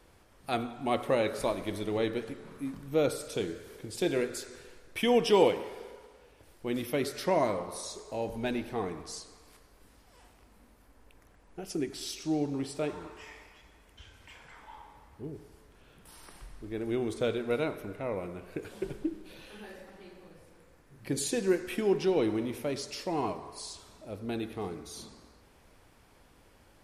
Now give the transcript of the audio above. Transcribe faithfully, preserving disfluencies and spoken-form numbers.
And my prayer slightly gives it away, but verse two, consider it pure joy when you face trials of many kinds. That's an extraordinary statement. Ooh. We're gonna, we almost heard it read out from Caroline there. Consider it pure joy when you face trials of many kinds.